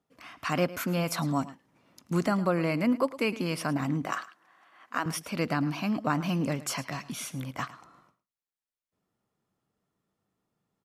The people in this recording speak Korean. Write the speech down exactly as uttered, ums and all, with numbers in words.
발해풍의 정원, 무당벌레는 꼭대기에서 난다. 암스테르담행 완행 열차가 있습니다.